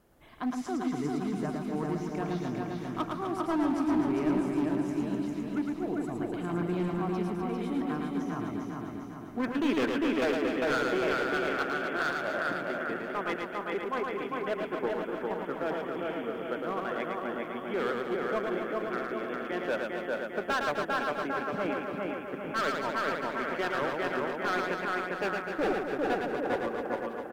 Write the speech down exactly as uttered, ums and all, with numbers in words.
And socialism is up for discussion. Our correspondent in Rio reports on the Caribbean participation at the summit. With leaders of the Caribbean, it might be inevitable that the controversial issue of banana exporting to Europe will dominate the Caribbean agenda. But that does not be the case. The CARICOM in general carries a seven course to settle the problem.